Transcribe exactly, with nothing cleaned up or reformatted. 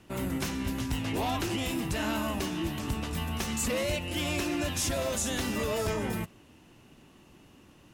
Walking down, taking the chosen road.